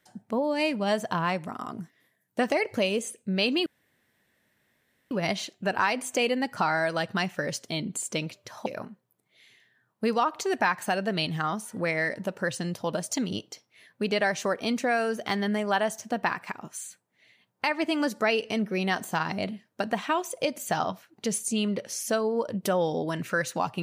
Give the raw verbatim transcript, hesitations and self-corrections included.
Boy, was I wrong. The third place made me wish that I'd stayed in the car like my first instinct told you. We walked to the backside of the main house where the person told us to meet. We did our short intros, and then they led us to the back house. Everything was bright and green outside, but the house itself just seemed so dull when first walking